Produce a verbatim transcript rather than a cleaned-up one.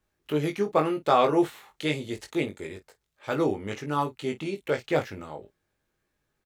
تُہۍ ہیٚکِو پنُن تعارُف کینٛہہ یِتھ کٔنۍ کٔرِتھ: ہیلو، مےٚ چھُ ناو کیٹی، تۄہہِ کیٚا چھُ ناو؟